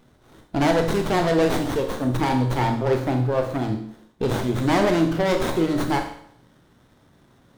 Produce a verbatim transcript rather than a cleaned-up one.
And I have a two-tone relationship from time to time, boyfriend, girlfriend issues. And I would encourage students not